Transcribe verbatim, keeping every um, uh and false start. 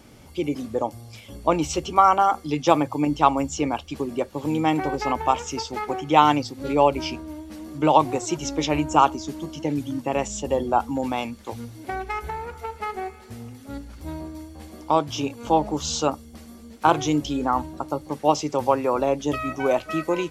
Piede Libero. Ogni settimana leggiamo e commentiamo insieme articoli di approfondimento che sono apparsi su quotidiani, su periodici, blog, siti specializzati su tutti i temi di interesse del momento. Oggi focus Argentina. A tal proposito voglio leggervi due articoli